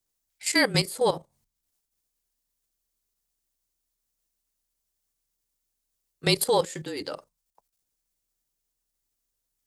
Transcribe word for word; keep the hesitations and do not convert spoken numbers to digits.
是没错，没错，是对的。